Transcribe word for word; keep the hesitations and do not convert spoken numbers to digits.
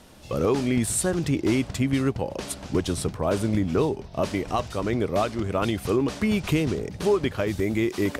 but only seventy-eight T V reports, which is surprisingly low. अपनी upcoming Raju Hirani film पीके में वो दिखाई देंगे एक